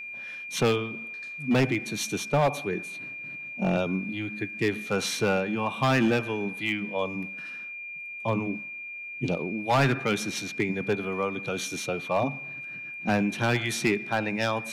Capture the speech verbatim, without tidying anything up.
So maybe just to start with, um, you could give us uh, your high-level view on, on, you know, why the process has been a bit of a roller coaster so far, and how you see it panning out